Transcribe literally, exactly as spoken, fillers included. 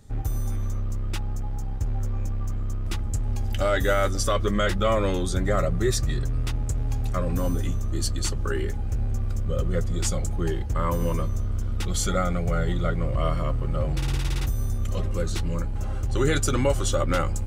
All right, guys, I stopped at McDonald's and got a biscuit. I don't normally eat biscuits or bread, but we have to get something quick. I don't want to go sit down nowhere and eat like no IHOP or no other place this morning. So we headed to the muffin shop now.